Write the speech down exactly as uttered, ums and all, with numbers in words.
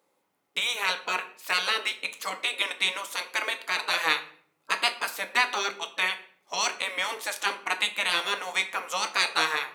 T helper ਸੈੱਲਾਂ ਦੀ ਇੱਕ ਛੋਟੀ ਗਿਣਤੀ ਨੂੰ ਸੰਕਰਮਿਤ ਕਰਦਾ ਹੈ ਅਤੇ ਅਸਿੱਧੇ ਤੌਰ ਉੱਤੇ ਹੋਰ ਇਮਿਊਨ ਸਿਸਟਮ ਪ੍ਰਤੀਕਿਰਿਆਵਾਂ ਨੂੰ ਵੀ ਕਮਜ਼ੋਰ ਕਰਦਾ ਹੈ।